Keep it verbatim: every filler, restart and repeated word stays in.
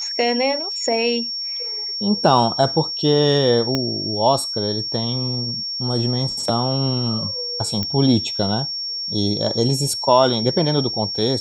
Oscar, né? Não sei. Então, é porque o, o Oscar, ele tem uma dimensão, assim, política, né? E é, eles escolhem, dependendo do contexto,